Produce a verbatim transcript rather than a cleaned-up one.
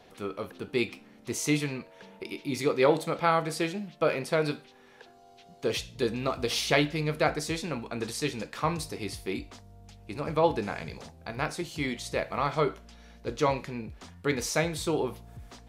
the, of the big decision. He's got the ultimate power of decision, but in terms of the the, the shaping of that decision and, and the decision that comes to his feet, he's not involved in that anymore. And that's a huge step. And I hope that Jon can bring the same sort of